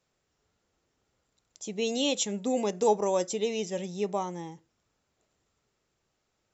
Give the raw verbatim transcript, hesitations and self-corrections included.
тебе нечем думать доброго телевизор ебаная